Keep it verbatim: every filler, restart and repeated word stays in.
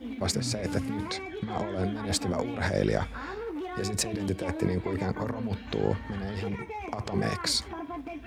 vasta se, että nyt mä olen menestyvä urheilija. Ja sitten se identiteetti niin kuin ikään kuin romuttuu, menee ihan atomeiksi.